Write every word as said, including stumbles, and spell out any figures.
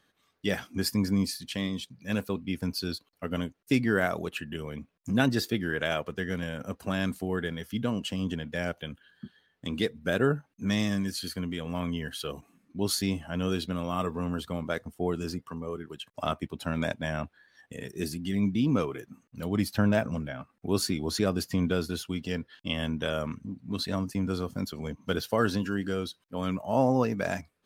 yeah, this thing needs to change. N F L defenses are going to figure out what you're doing. Not just figure it out, but they're going to uh, plan for it. And if you don't change and adapt and and get better, man, it's just going to be a long year. So we'll see. I know there's been a lot of rumors going back and forth. Is he promoted? Which a lot of people turned that down. Is he getting demoted? Nobody's turned that one down. We'll see. We'll see how this team does this weekend, and um, we'll see how the team does offensively. But as far as injury goes, going all the way back